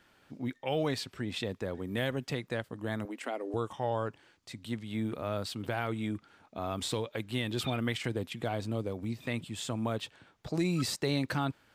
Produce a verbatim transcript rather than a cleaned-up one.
We always appreciate that. We never take that for granted. We try to work hard to give you uh, some value. Um, so again, just want to make sure that you guys know that we thank you so much. Please stay in contact.